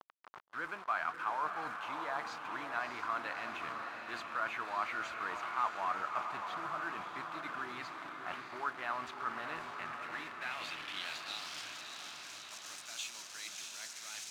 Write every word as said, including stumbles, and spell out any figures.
Driven by a powerful G X three ninety Honda engine, this pressure washer sprays hot water up to two hundred fifty degrees at four gallons per minute and three thousand P S I.